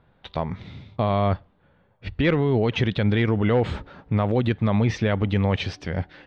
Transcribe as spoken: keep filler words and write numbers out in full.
там. А, в первую очередь Андрей Рублев наводит на мысли об одиночестве.